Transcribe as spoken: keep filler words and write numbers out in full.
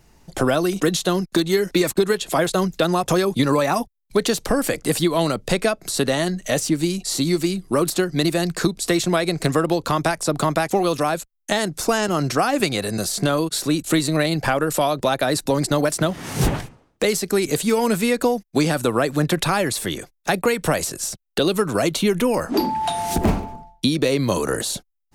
Pirelli, Bridgestone, Goodyear, B F Goodrich, Firestone, Dunlop, Toyo, Uniroyale? Which is perfect if you own a pickup, sedan, S U V, C U V, roadster, minivan, coupe, station wagon, convertible, compact, subcompact, four-wheel drive, and plan on driving it in the snow, sleet, freezing rain, powder, fog, black ice, blowing snow, wet snow. Basically, if you own a vehicle, we have the right winter tires for you at great prices, delivered right to your door. eBay Motors.